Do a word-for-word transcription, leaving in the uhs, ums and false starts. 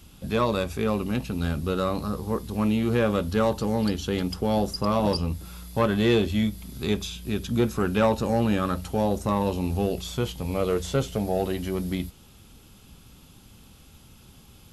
Delta, I failed to mention that, but uh, when you have a delta only, say in twelve thousand, what it is, you it's it's good for a delta only on a twelve thousand volt system. In other words, system voltage would be